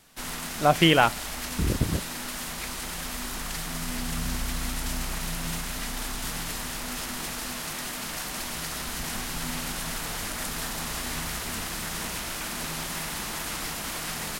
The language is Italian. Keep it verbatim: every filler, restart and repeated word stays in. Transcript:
La fila.